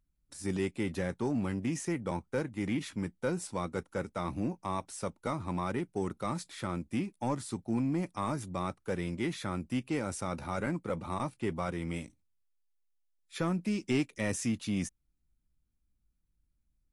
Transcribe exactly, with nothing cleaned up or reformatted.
जिले के जैतो मंडी से डॉक्टर गिरीश मित्तल स्वागत करता हूं आप सबका हमारे पॉडकास्ट शांति और सुकून में। आज बात करेंगे शांति के असाधारण प्रभाव के बारे में। शांति एक ऐसी चीज